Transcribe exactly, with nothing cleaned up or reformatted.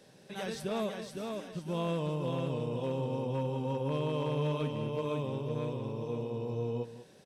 یجدا وای وای